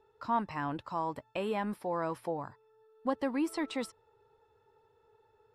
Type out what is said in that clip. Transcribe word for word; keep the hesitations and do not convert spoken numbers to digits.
compound called A M four oh four. What the researchers